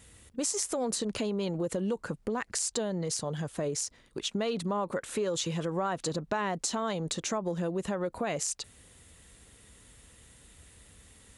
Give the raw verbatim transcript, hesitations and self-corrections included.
Missus Thornton came in with a look of black sternness on her face, which made Margaret feel she had arrived at a bad time to trouble her with her request.